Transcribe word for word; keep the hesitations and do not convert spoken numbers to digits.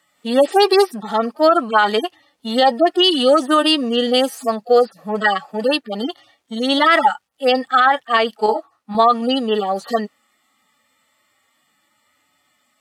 यसैबीच भनकोर बाले यद्यपि यो जोडी मिल्ने संकोच हुँदा हुँदै पनि लीला र एनआरआई को मगनी मिलाउँछन्।